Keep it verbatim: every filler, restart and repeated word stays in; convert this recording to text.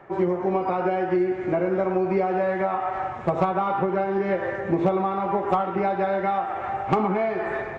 की हुकूमत आ जाएगी, नरेंद्र मोदी आ जाएगा, फसादात हो जाएंगे, मुसलमानों को काट दिया जाएगा, हम हैं